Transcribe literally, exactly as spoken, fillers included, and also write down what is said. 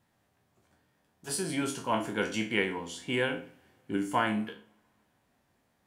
This is used to configure G P I Os. Here you will find